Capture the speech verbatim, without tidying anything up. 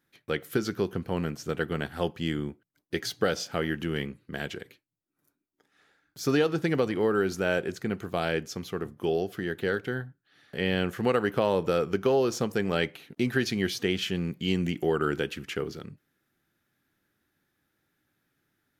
like physical components that are going to help you express how you're doing magic. So the other thing about the order is that it's going to provide some sort of goal for your character. And from what I recall, the, the goal is something like increasing your station in the order that you've chosen.